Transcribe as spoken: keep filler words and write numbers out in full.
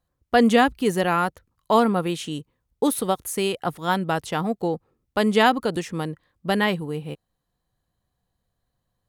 پنجاب کی زراعت اور مویشی اس وقت سے افغان بادشاہوں کو پنجاب کا دشمن بنائے ہوئے ہے ۔